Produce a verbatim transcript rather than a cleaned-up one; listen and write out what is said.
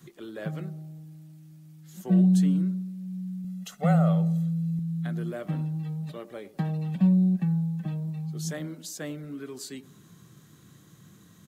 eleven, fourteen, twelve, and eleven. So I play. So same, same little sequence.